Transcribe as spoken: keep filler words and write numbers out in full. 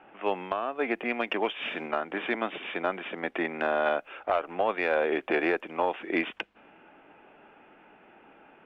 εβδομάδα, γιατί ήμουν και εγώ στη συνάντηση. Ήμουν στη συνάντηση με την uh, αρμόδια εταιρεία, την North East